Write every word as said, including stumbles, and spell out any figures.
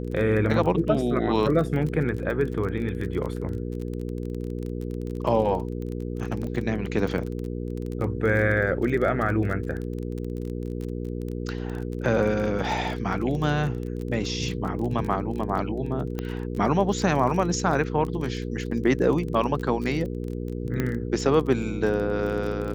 آآ حاجة لمّا برضه تخلّص لمّا نخلّص ممكن نتقابل تورّيني الفيديو أصلًا. آه، إحنا ممكن نعمل كده فعلًا. طب قُل لي بقى معلومة أنت. آآ معلومة ماشي، معلومة، معلومة، معلومة، معلومة بُص هي معلومة لسه عارفها برضه مش مش من بعيد أوي، معلومة كونية إمم. بسبب ال